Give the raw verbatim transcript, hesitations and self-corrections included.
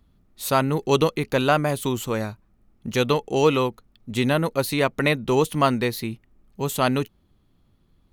ਸਾਨੂੰ ਉਦੋਂ ਇਕੱਲਾ ਮਹਿਸੂਸ ਹੋਇਆ ਜਦੋਂ ਉਹ ਲੋਕ ਜਿਨ੍ਹਾਂ ਨੂੰ ਅਸੀਂ ਆਪਣੇ ਦੋਸਤ ਮੰਨਦੇ ਸੀ, ਉਹ ਸਾਨੂੰ